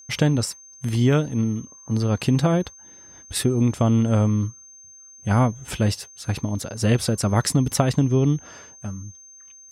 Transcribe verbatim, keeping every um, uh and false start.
stellen, dass wir in unserer Kindheit, bis wir irgendwann, ähm, ja, vielleicht, sag ich mal, uns selbst als Erwachsene bezeichnen würden, ähm,